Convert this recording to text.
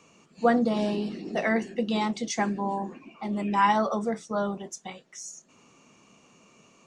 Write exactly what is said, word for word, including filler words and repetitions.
One day the earth began to tremble, and the Nile overflowed its banks.